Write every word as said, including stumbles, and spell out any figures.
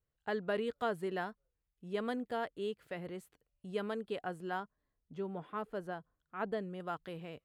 البریقہ ضلع یمن کا ایک فہرست یمن کے اضلاع جو محافظہ عدن میں واقع ہے